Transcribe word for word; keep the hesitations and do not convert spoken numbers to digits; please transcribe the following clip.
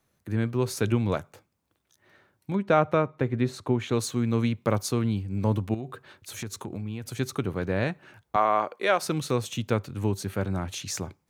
kdy mi bylo sedm let. Můj táta tehdy zkoušel svůj nový pracovní notebook, co všecko umí a co všecko dovede, a já jsem musel sčítat dvouciferná čísla.